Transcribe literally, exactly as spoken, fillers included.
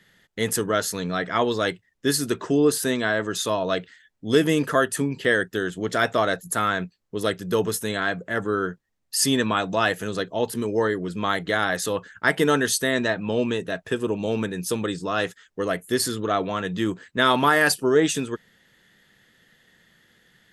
into wrestling. Like, I was like, this is the coolest thing I ever saw. Like, living cartoon characters, which I thought at the time was like the dopest thing I've ever seen in my life. And it was like Ultimate Warrior was my guy. So I can understand that moment, that pivotal moment in somebody's life where like, this is what I want to do. Now, my aspirations were